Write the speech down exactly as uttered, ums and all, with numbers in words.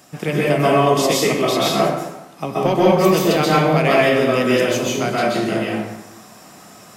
trenta-nou del segle passat, el poble hostatjava un parell de banderes als soldats italians.